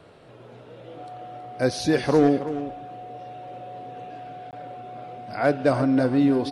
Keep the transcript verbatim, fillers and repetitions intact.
السحر عده النبي